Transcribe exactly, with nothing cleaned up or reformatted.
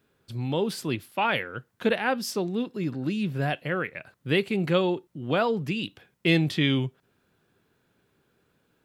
mostly fire, could absolutely leave that area. They can go well deep into